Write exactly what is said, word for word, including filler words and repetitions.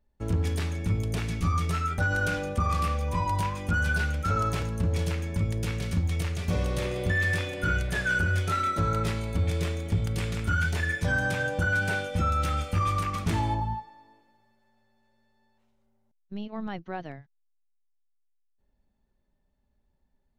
Me or my brother?